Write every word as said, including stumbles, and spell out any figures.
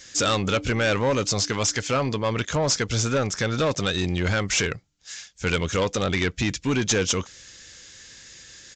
Det andra primärvalet som ska vaska fram de amerikanska presidentkandidaterna i New Hampshire. För demokraterna ligger Pete Buttigieg och